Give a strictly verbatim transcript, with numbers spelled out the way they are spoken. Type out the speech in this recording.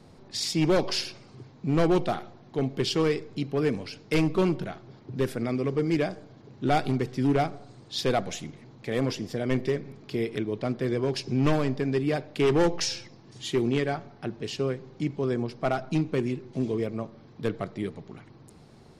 Si Vox no vota con P S O E y Podemos en contra de Fernando López Miras, la investidura será posible. Creemos sinceramente que el votante de Vox no entendería que Vox se uniera al P S O E y Podemos para impedir un gobierno del Partido Popular.